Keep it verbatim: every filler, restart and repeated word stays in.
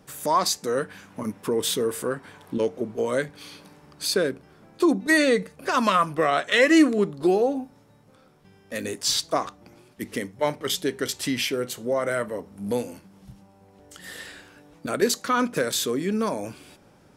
Foster on Pro Surfer, local boy, said, too big, come on, bruh, Eddie would go. And it stuck. Became bumper stickers, t-shirts, whatever, boom. Now this contest, so you know,